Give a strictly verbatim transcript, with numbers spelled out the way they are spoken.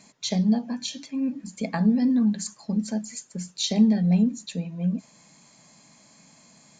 Gender Budgeting ist die Anwendung des Grundsatzes des Gender Mainstreaming